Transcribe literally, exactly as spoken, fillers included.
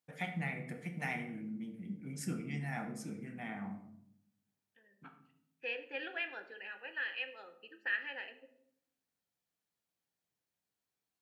khách này tập khách này mình phải ứng xử như nào ứng xử như nào. Ừ. thế thế lúc em ở trường đại học ấy là em ở ký túc xá hay là em